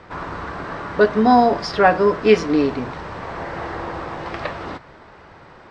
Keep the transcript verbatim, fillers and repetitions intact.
but more struggle is needed.